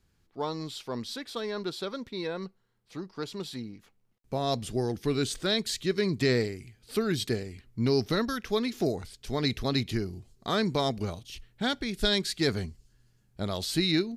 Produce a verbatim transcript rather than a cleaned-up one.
Runs from six a m to seven p m through Christmas Eve. Bob's World for this Thanksgiving Day, Thursday, November twenty-fourth, twenty twenty-two. I'm Bob Welch. Happy Thanksgiving, and I'll see you